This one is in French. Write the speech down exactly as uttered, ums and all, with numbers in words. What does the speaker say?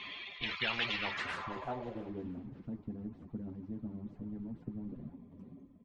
Il permet d'identifier les cadres d'événements, pas qu'elle reste scolarisée dans l'enseignement secondaire.